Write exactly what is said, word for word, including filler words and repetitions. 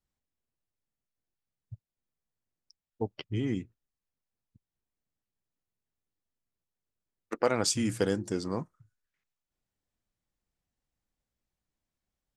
Ok. Preparan así diferentes, ¿no?